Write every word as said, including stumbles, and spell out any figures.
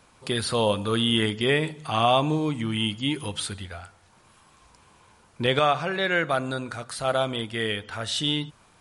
께서 너희에게 아무 유익이 없으리라. 내가 할례를 받는 각 사람에게 다시